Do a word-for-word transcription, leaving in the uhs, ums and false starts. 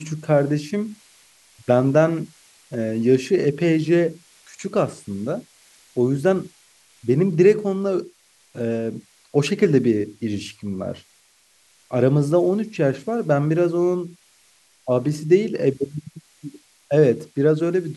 küçük kardeşim benden e, yaşı epeyce küçük aslında. O yüzden benim direkt onunla e, o şekilde bir ilişkim var. Aramızda on üç yaş var. Ben biraz onun abisi değil, e, evet biraz öyle bir